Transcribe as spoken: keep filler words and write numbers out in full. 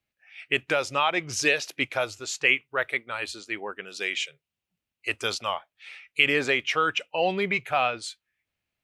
It does not exist because the state recognizes the organization. It does not. It is a church only because